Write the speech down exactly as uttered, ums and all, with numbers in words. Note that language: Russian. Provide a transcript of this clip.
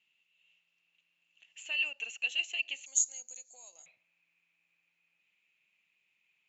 салют расскажи всякие смешные приколы